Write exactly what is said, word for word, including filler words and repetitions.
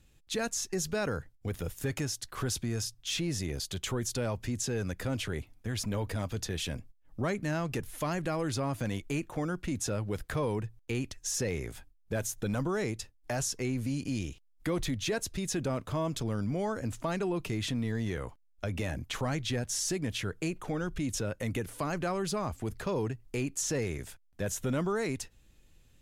Jets is better. With the thickest, crispiest, cheesiest Detroit-style pizza in the country, there's no competition. Right now, get five dollars off any eight-corner pizza with code eight save. That's the number eight, S A V E. Go to jets pizza dot com to learn more and find a location near you. Again, try Jet's signature eight-corner pizza and get five dollars off with code eight save. That's the number eight,